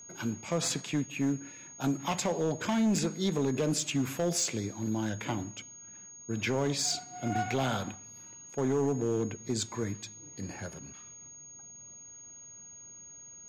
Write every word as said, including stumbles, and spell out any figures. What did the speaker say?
and persecute you, and utter all kinds of evil against you falsely on my account. Rejoice and be glad, for your reward is great in heaven.